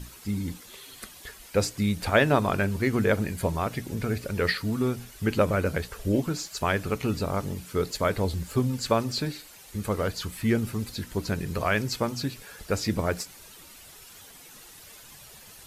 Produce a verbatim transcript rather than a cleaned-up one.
die, dass die Teilnahme an einem regulären Informatikunterricht an der Schule mittlerweile recht hoch ist. Zwei Drittel sagen für zweitausendfünfundzwanzig im Vergleich zu vierundfünfzig Prozent in dreiundzwanzig, dass sie bereits